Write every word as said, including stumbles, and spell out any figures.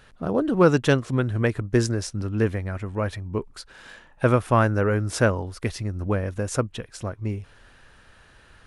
I wonder whether gentlemen who make a business and a living out of writing books ever find their own selves getting in the way of their subjects like me.